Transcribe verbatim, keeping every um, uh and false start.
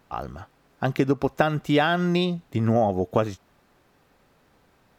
Alma. Anche dopo tanti anni, di nuovo quasi